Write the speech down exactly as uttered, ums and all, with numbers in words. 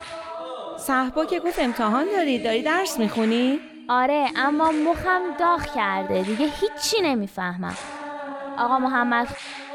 صحبا که گفت امتحان داری داری درس میخونی؟ آره اما مخم داغ کرده دیگه هیچی نمیفهمم. آقا محمد